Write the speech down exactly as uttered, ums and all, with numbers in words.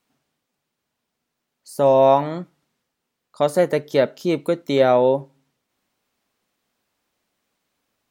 สองเขาใช้ตะเกียบคีบก๋วยเตี๋ยว